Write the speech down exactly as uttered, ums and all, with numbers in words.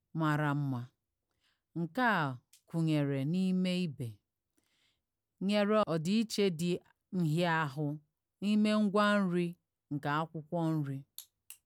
mara mma. Nke a kwụnyere n'ime ibe nyere ọdịiche dị nhịahụ n'ime ngwa nri nke akwụkwọ nri.